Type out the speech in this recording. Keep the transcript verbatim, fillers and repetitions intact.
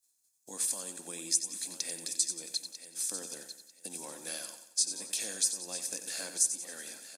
or find ways that you can tend to it further than you are now, so that it cares for the life that inhabits the area.